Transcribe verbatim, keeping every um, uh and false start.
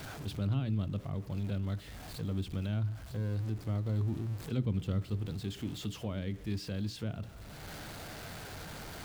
hvis man har indvandrerbaggrund i Danmark, eller hvis man er øh, lidt mørkere i huden, eller går med tørklæder på den sags skyld, så tror jeg ikke, det er særlig svært